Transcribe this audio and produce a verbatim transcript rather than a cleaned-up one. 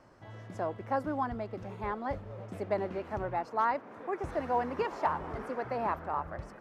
So because we want to make it to Hamlet to see Benedict Cumberbatch live, we're just going to go in the gift shop and see what they have to offer.